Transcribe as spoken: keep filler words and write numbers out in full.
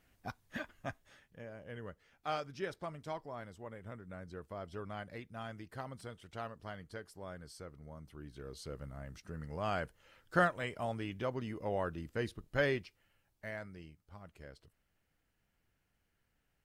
Yeah, anyway, uh, the G S Plumbing Talk line is one eight hundred nine oh five oh nine eight nine. The Common Sense Retirement Planning text line is seven one three oh seven. I am streaming live currently on the W O R D Facebook page and the podcast.